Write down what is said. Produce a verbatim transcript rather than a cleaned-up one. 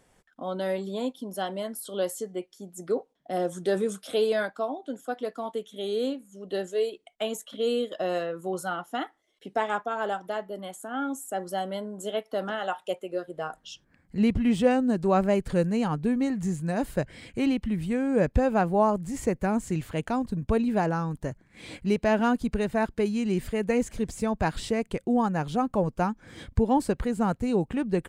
On a un lien qui nous amène sur le site de Kidigo. Euh, vous devez vous créer un compte. Une fois que le compte est créé, vous devez inscrire euh, vos enfants. Puis par rapport à leur date de naissance, ça vous amène directement à leur catégorie d'âge. Les plus jeunes doivent être nés en deux mille dix-neuf et les plus vieux peuvent avoir dix-sept ans s'ils fréquentent une polyvalente. Les parents qui préfèrent payer les frais d'inscription par chèque ou en argent comptant pourront se présenter au club de